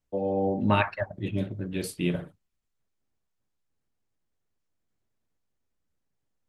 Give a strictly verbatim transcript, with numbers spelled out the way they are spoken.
o macchina semplicemente per gestire.